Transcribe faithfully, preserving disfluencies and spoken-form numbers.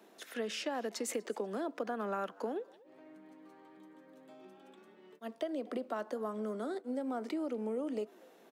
ஃப்ரெஷ்ஷாக அரைச்சி சேர்த்துக்கோங்க, அப்போ தான் நல்லாயிருக்கும். மட்டன் எப்படி பார்த்து வாங்கணுன்னா இந்த மாதிரி ஒரு முழு லெக்